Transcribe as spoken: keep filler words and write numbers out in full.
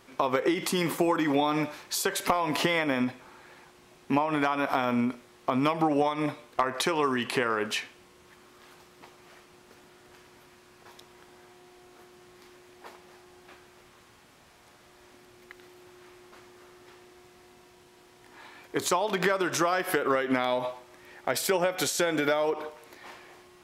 of an eighteen forty-one six pound cannon mounted on, on a number one artillery carriage. It's all together dry fit right now. I still have to send it out